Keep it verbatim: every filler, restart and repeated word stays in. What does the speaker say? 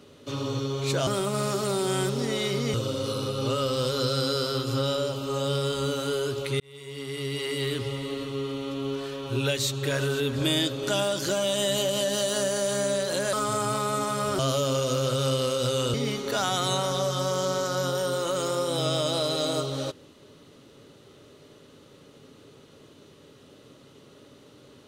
लश्कर में का